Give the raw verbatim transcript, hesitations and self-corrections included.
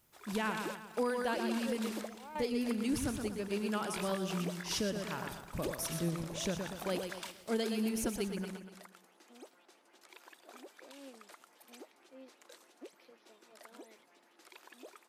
Yeah, or that you even that you even knew something, but maybe not as well as you should have. Quotes. I'm doing should have. Like, or that you knew something.